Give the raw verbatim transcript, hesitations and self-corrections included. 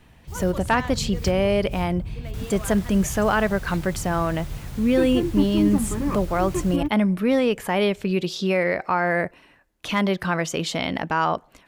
So the fact that she did and did something so out of her comfort zone really means the world to me. And I'm really excited for you to hear our candid conversation about